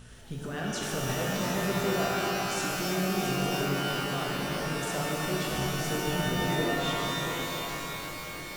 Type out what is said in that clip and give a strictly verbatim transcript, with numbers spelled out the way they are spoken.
He glanced from head to head of the left, seeking a reason for the decline in the salutation so nearly finished.